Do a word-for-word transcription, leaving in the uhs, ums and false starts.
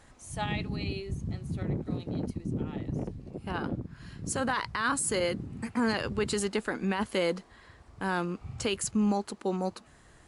sideways and started growing into his eyes. Yeah. So that acid, which is a different method, um, takes multiple, multiple